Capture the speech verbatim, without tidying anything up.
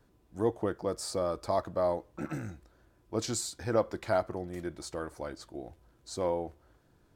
Real quick, let's uh, talk about, let's just hit up the capital needed to start a flight school. So